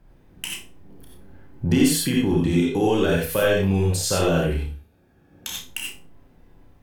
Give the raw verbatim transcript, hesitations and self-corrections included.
Dis people dey owe like five months salary.